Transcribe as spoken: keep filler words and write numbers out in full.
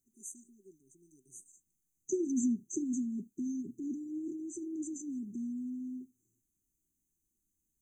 Porque sí, como que no, ¿sí me entiendes? Sí, sí, sí, sí, sí, pero, pero esa necesidad de